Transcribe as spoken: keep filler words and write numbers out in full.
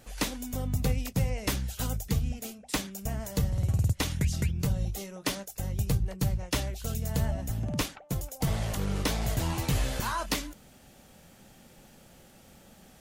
Come on baby, heart beating tonight. 지금 너에게로 가까이 난 다가갈 거야.